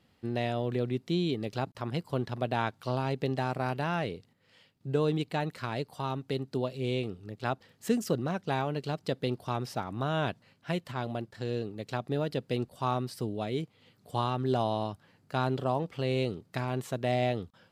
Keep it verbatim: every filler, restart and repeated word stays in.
แนวเรียลลิตี้นะครับทำให้คนธรรมดากลายเป็นดาราได้โดยมีการขายความเป็นตัวเองนะครับซึ่งส่วนมากแล้วนะครับจะเป็นความสามารถให้ทางบันเทิงนะครับไม่ว่าจะเป็นความสวยความหล่อการร้องเพลงการแสดง